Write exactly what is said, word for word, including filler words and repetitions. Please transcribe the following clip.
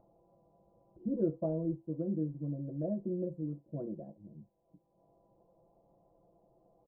Peter finally surrenders when an American missile is pointed at him.